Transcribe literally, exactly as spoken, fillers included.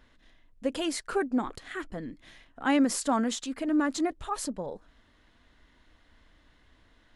The case could not happen. I am astonished you can imagine it possible."